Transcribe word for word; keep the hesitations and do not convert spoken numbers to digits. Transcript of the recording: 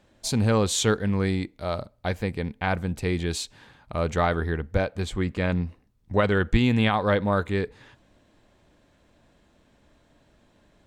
Austin Hill is certainly, uh, I think, an advantageous uh, driver here to bet this weekend, whether it be in the outright market